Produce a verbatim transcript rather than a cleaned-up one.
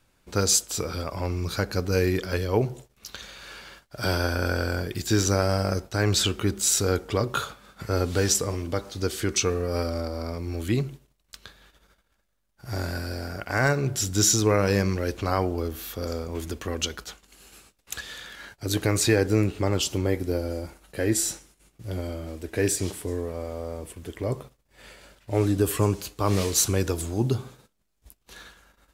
test on Hackaday dot i o. Uh, it is a time circuits uh, clock uh, based on Back to the Future uh, movie. Uh, and this is where I am right now with, uh, with the project. As you can see, I didn't manage to make the case, uh, the casing for, uh, for the clock. Only the front panels made of wood.